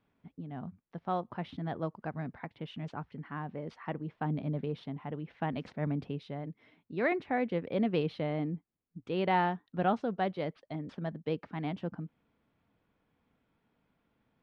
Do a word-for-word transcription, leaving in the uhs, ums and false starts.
you know, the follow-up question that local government practitioners often have is, how do we fund innovation? How do we fund experimentation? You're in charge of innovation, data, but also budgets and some of the big financial components.